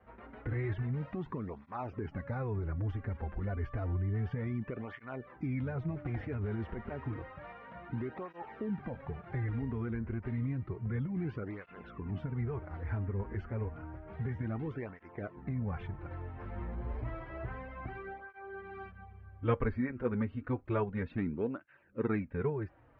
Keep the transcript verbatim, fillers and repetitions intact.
Tres minutos con lo más destacado de la música popular estadounidense e internacional y las noticias del espectáculo. De todo un poco en el mundo del entretenimiento, de lunes a viernes, con un servidor, Alejandro Escalona, desde La Voz de América en Washington. La presidenta de México, Claudia Sheinbaum, reiteró